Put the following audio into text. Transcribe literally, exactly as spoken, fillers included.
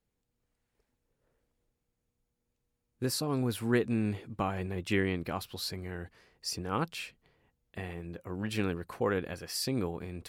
This song was written by Nigerian gospel singer Sinach and originally recorded as a single in